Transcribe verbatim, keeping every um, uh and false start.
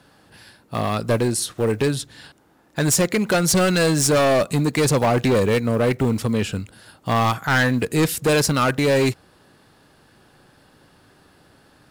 Uh, that is what it is. And the second concern is uh, in the case of R T I, right? No right to information. Uh, and if there is an R T I